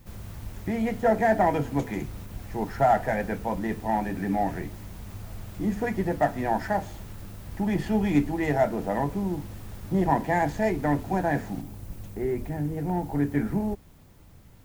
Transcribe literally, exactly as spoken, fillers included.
Puis il était aucun temps de se moquer. Chauchac n'arrêtait pas de les prendre et de les manger. Une fois qu'il était parti en chasse, tous les souris et tous les rats aux alentours mirent en quinze secs dans le coin d'un four. Et qu'un mirant qu'on était le jour,